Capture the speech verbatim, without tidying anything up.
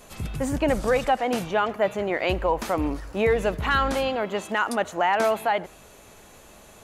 This is gonna break up any junk that's in your ankle from years of pounding or just not much lateral side.